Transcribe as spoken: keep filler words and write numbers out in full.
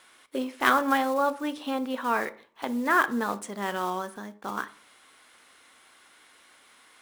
They found my lovely candy heart had not melted at all as I thought.